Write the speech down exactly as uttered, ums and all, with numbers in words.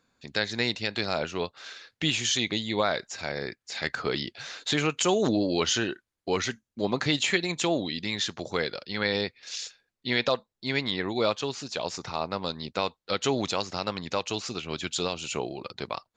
但是那一天对他来说，必须是一个意外才才可以。所以说周五我是我是我们可以确定周五一定是不会的，因为因为到因为你如果要周四绞死他，那么你到呃周五绞死他，那么你到周四的时候就知道是周五了，对吧？